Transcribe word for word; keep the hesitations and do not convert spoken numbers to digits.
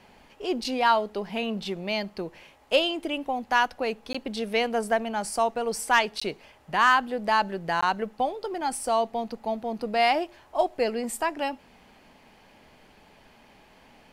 e de alto rendimento? Entre em contato com a equipe de vendas da Minasol pelo site w w w ponto minasol ponto com ponto br ou pelo Instagram.